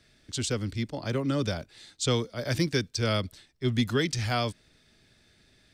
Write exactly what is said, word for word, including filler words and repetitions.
Six or seven people? I don't know that. So I, I think that uh, it would be great to have